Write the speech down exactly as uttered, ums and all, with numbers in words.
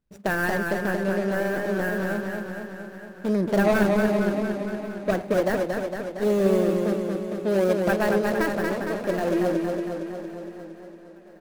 está empezando en, una, una, en un trabajo cualquiera, eh, poder pagar una casa, ¿no? Porque la vida